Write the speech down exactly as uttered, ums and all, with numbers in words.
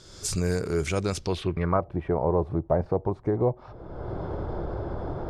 W żaden sposób nie martwi się o rozwój państwa polskiego.